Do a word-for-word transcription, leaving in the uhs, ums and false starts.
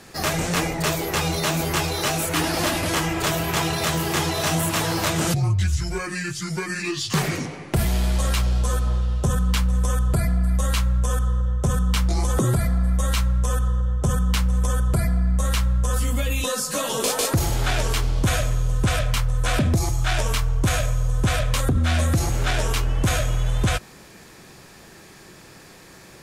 If you're ready, if you're ready, let's go.